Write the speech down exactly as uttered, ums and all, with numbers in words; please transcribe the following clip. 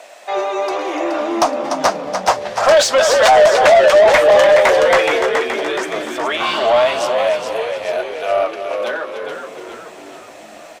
Christmas Night is the Three Wise Men, and uh, they're